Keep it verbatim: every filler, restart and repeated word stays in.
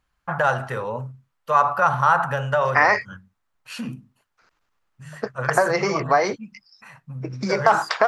हाथ डालते हो तो आपका हाथ गंदा हो हैं? जाता है। अबे सुनो। अरे भाई, ये अबे आपका